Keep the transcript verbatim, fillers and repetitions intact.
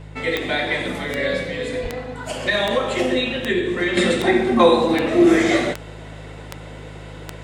Getting back into bluegrass music. Now, what you need to do, Chris, is take the bow and pull it in.